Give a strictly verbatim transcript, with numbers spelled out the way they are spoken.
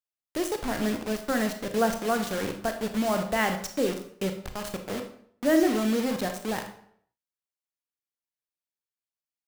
This apartment was furnished with less luxury, but with more bad taste, if possible, than the room we had just left.